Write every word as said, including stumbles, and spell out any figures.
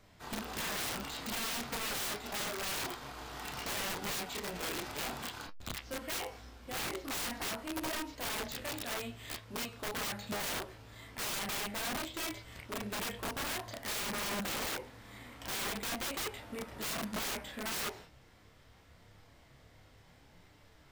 So friends, here is my South Indian style chicken curry with coconut milk, and I garnished it with grated coconut and olive oil, and you can take it with white rice.